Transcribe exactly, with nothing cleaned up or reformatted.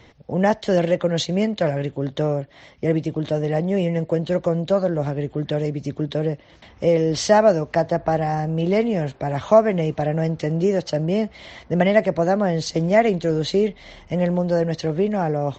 Un acto de reconocimiento al agricultor y al viticultor del año y un encuentro con todos los agricultores y viticultores. El sábado, cata para milenios, para jóvenes y para no entendidos también, de manera que podamos enseñar e introducir en el mundo de nuestros vinos a los